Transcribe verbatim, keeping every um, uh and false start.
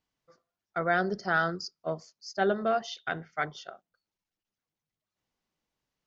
around the towns of Stellenbosch and Franschhoek.